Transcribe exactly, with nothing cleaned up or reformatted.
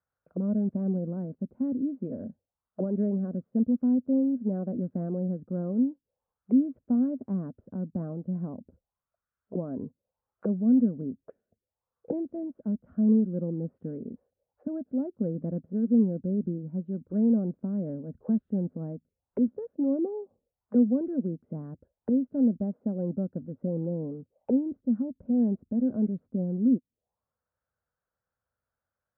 modern family life a tad easier? Wondering how to simplify things now that your family has grown? These five apps are bound to help. one. The Wonder Weeks. Infants are tiny little mysteries, so it's likely that observing your baby has your brain on fire with questions like, is this normal? The Wonder Weeks app, based on the best-selling book of the same name, aims to help parents better understand leaks.